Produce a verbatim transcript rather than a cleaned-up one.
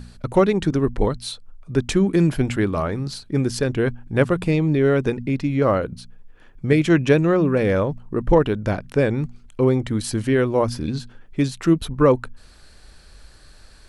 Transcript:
According to the reports, the two infantry lines in the center never came nearer than eighty yards. Major General Reille reported that then, owing to severe losses, his troops broke